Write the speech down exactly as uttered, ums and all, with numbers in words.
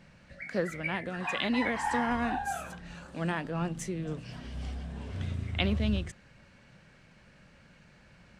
because we're not going to any restaurants. We're not going to anything except